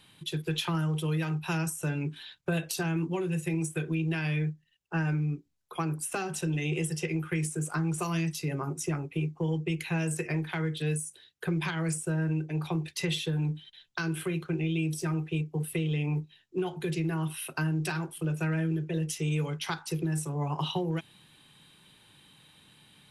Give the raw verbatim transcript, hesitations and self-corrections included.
of the child or young person. But um, one of the things that we know um, quite certainly is that it increases anxiety amongst young people because it encourages comparison and competition and frequently leaves young people feeling not good enough and doubtful of their own ability or attractiveness or a whole